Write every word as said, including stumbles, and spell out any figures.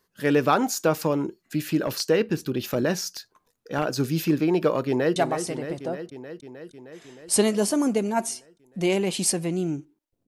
Relevanz davon, wie viel auf Staples du dich verlässt, ja, also wie viel weniger originell degeaba se repetă, să ne lăsăm îndemnați de ele și să venim